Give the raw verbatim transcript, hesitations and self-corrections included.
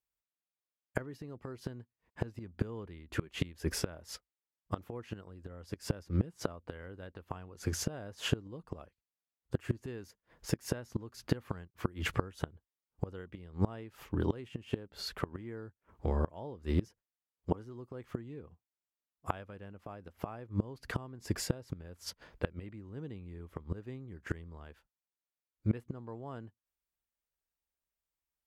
Every single person has the ability to achieve success. Unfortunately, there are success myths out there that define what success should look like. The truth is, success looks different for each person. Whether it be in life, relationships, career, or all of these, what does it look like for you? I have identified the five most common success myths that may be limiting you from living your dream life. Myth number one,